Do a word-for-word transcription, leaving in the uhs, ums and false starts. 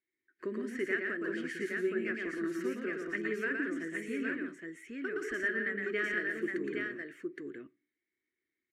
¿Cómo será cuando Jesús venga por nosotros a llevarnos al cielo? Vamos a dar una mirada al futuro.